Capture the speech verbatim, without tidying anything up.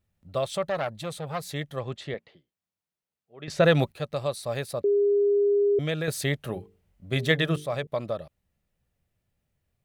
ଦଶଟା ରାଜ୍ୟସଭା ସିଟ୍ ରହୁଛି ଏଠି । ଓଡ଼ିଶାରେ ମୁଖ୍ୟତଃ ଶହେ ସତ ଏମ୍ ଏଲ୍ ଏ ସିଟ୍‌ରୁ ବିଜେଡ଼ିରୁ ଶହେ ପନ୍ଦର ।